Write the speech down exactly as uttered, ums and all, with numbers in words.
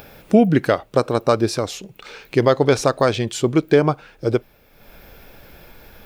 pública para tratar desse assunto. Quem vai conversar com a gente sobre o tema é o